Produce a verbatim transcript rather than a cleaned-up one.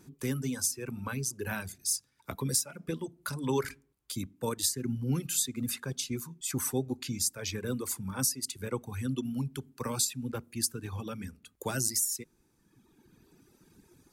tendem a ser mais graves, a começar pelo calor, que pode ser muito significativo se o fogo que está gerando a fumaça estiver ocorrendo muito próximo da pista de rolamento, quase sempre.